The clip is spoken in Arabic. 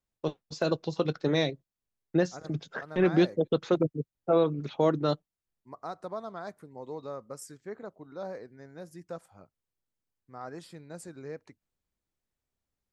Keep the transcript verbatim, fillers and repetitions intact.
وسائل التواصل الاجتماعي، ناس انا انا بتتخرب بيوتها معاك. وتتفضح بسبب الحوار ده. ما... آه، طب انا معاك في الموضوع ده، بس الفكرة كلها ان الناس دي تافهة. معلش، الناس اللي هي